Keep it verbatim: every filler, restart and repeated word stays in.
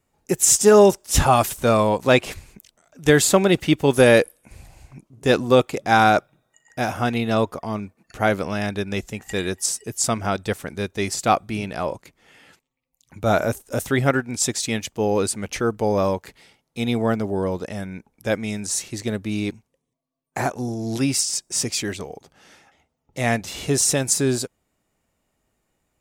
It's still tough, though. Like, there's so many people that that look at at hunting elk on private land and they think that it's it's somehow different, that they stop being elk. But a, a three hundred sixty inch bull is a mature bull elk anywhere in the world, and that means he's going to be at least six years old. And his senses